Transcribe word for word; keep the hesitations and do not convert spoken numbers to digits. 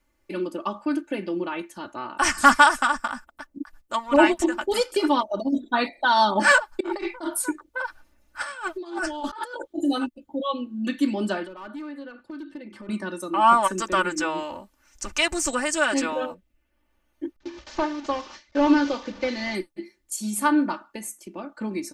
이런 거 들어. 아 콜드플레이 너무 라이트하다. 너무, 너무 라이트하다. 포지티브하다. 너무 밝다. 뭐 하드락하진 않는데 그런 느낌 뭔지 알죠? 라디오헤드랑 콜드플레이는 결이 다르잖아요. 아 완전 다르죠. 좀 깨부수고 해줘야죠. 네, 그러면서 그때는 지산 락 페스티벌 그런 게 있었어요.